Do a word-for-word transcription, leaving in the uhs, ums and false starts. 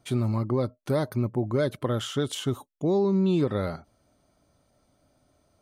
женщина могла так напугать прошедших полмира?